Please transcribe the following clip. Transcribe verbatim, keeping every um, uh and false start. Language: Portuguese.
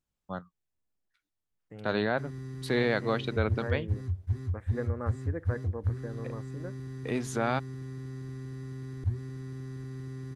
mano. Tá Sim. ligado? Você Sim, gosta sim, dela que vai. também? Da filha não nascida, que vai comprar pra filha não nascida. Exato.